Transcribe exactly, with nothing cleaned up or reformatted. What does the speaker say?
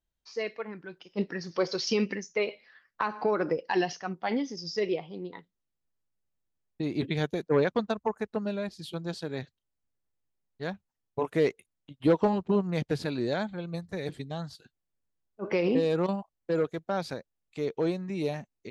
sé, por ejemplo, que, que el presupuesto siempre esté acorde a las campañas, eso sería genial. Sí, y fíjate, te voy a contar por qué tomé la decisión de hacer esto, ¿ya? Porque yo como tú, mi especialidad realmente es finanzas, Ok, pero, pero ¿qué pasa? Que hoy en día